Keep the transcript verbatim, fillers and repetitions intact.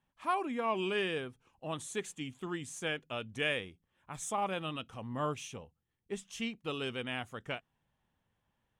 How do y'all live on sixty-three cents a day? I saw that on a commercial. It's cheap to live in Africa.